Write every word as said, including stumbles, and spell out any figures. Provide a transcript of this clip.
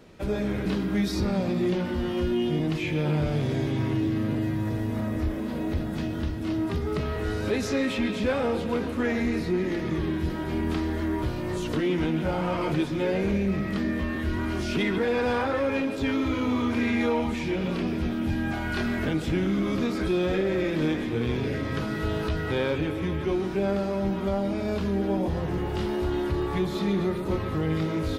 There beside you in shine. They say she just went crazy, screaming out his name. She ran out into the ocean, and to this day they claim that if you go down by the water, you'll see her footprints